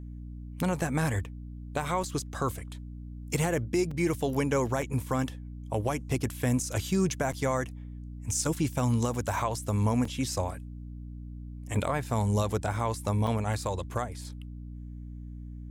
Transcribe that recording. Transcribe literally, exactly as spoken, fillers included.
None of that mattered. The house was perfect. It had a big, beautiful window right in front, a white picket fence, a huge backyard, and Sophie fell in love with the house the moment she saw it. And I fell in love with the house the moment I saw the price.